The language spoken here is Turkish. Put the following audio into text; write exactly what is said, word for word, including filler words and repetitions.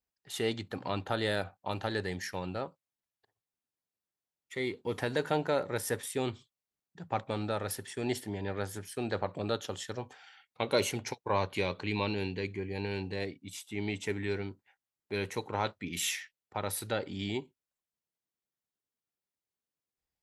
Şeye gittim Antalya'ya. Antalya'dayım şu anda. Şey otelde kanka resepsiyon departmanında resepsiyonistim, yani resepsiyon departmanında çalışıyorum. Kanka işim çok rahat ya. Klimanın önünde, gölgenin önünde içtiğimi içebiliyorum. Böyle çok rahat bir iş. Parası da iyi.